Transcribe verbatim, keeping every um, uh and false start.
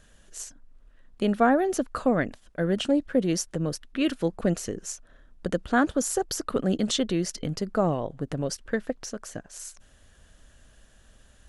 The environs of Corinth originally produced the most beautiful quinces, but the plant was subsequently introduced into Gaul with the most perfect success.